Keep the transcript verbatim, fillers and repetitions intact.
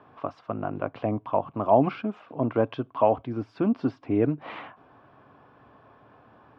was voneinander. Clank braucht ein Raumschiff und Ratchet braucht dieses Zündsystem.